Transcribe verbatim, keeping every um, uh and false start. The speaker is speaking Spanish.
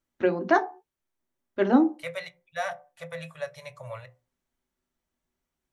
¿Pregunta? ¿Perdón? ¿Qué película qué película tiene como le